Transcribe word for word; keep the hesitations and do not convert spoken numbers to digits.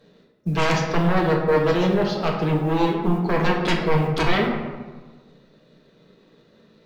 De este modo podremos atribuir un correcto control